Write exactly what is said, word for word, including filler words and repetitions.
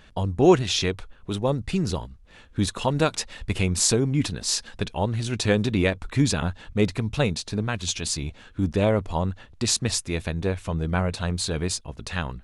On board his ship was one Pinzon, whose conduct became so mutinous that on his return to Dieppe, Cousin made complaint to the magistracy, who thereupon dismissed the offender from the maritime service of the town.